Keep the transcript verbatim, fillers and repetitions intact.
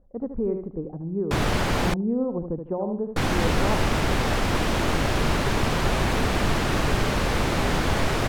It appeared to be a mule, a mule with a jaundiced blue